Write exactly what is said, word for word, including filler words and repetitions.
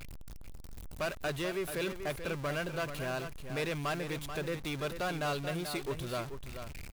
ਪਰ ਅਜੇ ਵੀ film actor ਬਣਨ ਦਾ ਖਿਆਲ ਮੇਰੇ ਮਨ ਵਿੱਚ ਕਦੇ ਤੀਬਰਤਾ ਨਾਲ ਨਹੀਂ ਸੀ ਉੱਠਦਾ.